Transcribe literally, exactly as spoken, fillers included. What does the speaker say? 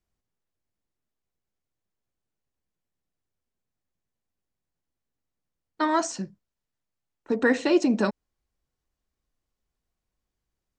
Nossa, foi perfeito então.